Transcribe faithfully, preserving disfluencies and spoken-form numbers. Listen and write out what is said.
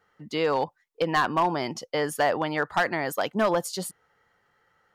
do in that moment is that when your partner is like, no, let's just